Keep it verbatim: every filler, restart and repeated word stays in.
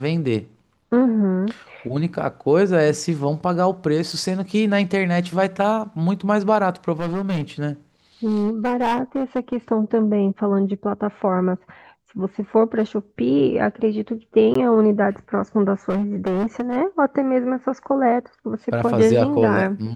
vender. Uhum. A única coisa é se vão pagar o preço, sendo que na internet vai estar muito mais barato, provavelmente, né? Sim, barato e essa questão também, falando de plataformas. Se você for para a Shopee, acredito que tenha unidades próximas da sua residência, né? Ou até mesmo essas coletas que você Para pode fazer a agendar. coleta.